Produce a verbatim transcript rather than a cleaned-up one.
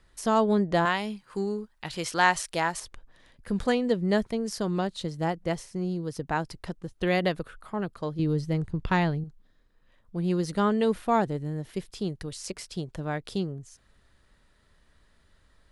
saw one die who, at his last gasp, complained of nothing so much as that destiny was about to cut the thread of a chronicle he was then compiling, when he was gone no farther than the fifteenth or sixteenth of our kings.